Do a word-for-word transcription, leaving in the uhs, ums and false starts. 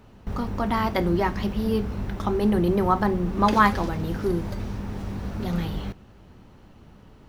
ก็ก็ได้แต่หนูอยากให้พี่คอมเมนต์หนูนิดนึงว่ามันเมื่อวานกับวันนี้คือยังไง